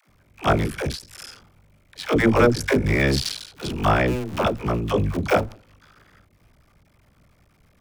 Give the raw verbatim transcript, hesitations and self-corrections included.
Manifest. Σε ό,τι αφορά τις ταινίες Smile, Batman, Don't Look Up,